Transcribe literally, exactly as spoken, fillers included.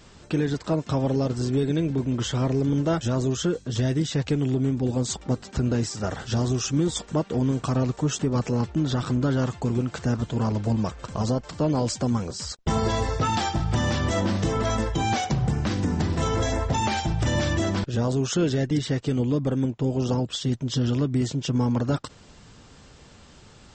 Келе жатқан хабарлар тизбегинин бүгүнкү чыгарылымында жазуучу Жади Шакенуулу менен болгон сухбатты тыңдайсыздар. Жазуучу менен сухбат онун Каралы көч деп аталатын жакында жарык көргөн китабы тууралуу болмак. Азаттыктан алыстамаңыз. Жазуучу Жади Шакенуулу бир миң тогуз жүз алпыш жетинчи жылы бешинчи мамырда